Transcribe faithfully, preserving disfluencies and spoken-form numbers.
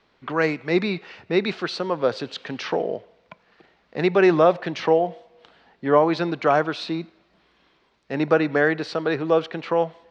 Great. Maybe, maybe for some of us, it's control. Anybody love control? You're always in the driver's seat. Anybody married to somebody who loves control?